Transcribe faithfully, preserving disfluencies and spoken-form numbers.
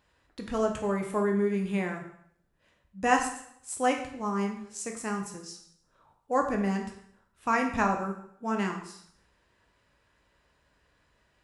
Depilatory for removing hair. Best slaked lime, six ounces. Orpiment, fine powder, one ounce.